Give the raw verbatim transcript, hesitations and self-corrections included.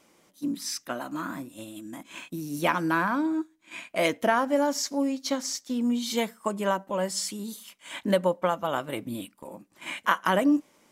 Tím zklamáním. Jana trávila svůj čas tím, že chodila po lesích nebo plavala v rybníku. A Alenka